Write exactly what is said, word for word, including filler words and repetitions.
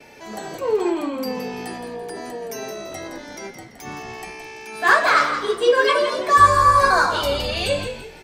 そうだ、いちご狩りに行こう。えー